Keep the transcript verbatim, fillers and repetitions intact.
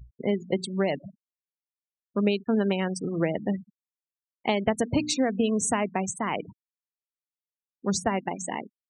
It's, it's rib. We're made from the man's rib. And that's a picture of being side by side. We're side by side.